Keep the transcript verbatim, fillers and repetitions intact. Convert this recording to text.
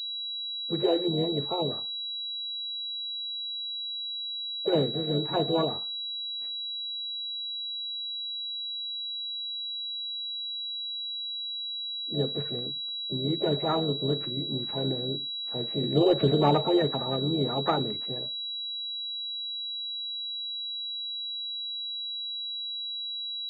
不加一年以后了。对，这人太多了。也不行，你一定要加入国籍，你才能才去。如果只是拿了枫叶卡的话，你也要办美签。